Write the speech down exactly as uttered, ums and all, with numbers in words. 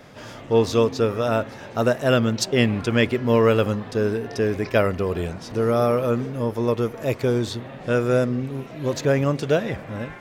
all sorts of uh, other elements in to make it more relevant to, to the current audience. There are an awful lot of echoes of um, what's going on today, I think.